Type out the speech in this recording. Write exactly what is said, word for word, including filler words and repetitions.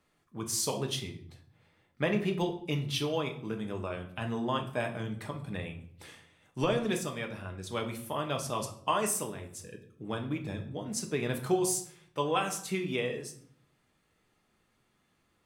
with solitude. Many people enjoy living alone and like their own company. Loneliness, on the other hand, is where we find ourselves isolated when we don't want to be. And of course, the last two years